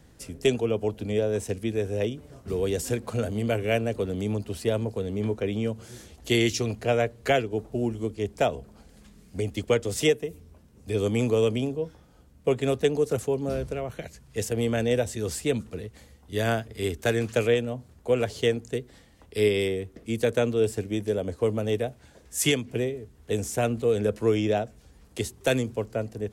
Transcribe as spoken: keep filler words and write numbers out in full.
Si tengo la oportunidad de servir desde ahí, lo voy a hacer con las mismas ganas, con el mismo entusiasmo, con el mismo cariño que he hecho en cada cargo público que he estado. veinticuatro siete, de domingo a domingo, porque no tengo otra forma de trabajar. Esa mi manera ha sido siempre ya eh, estar en terreno con la gente eh, y tratando de servir de la mejor manera, siempre pensando en la probidad que es tan importante en este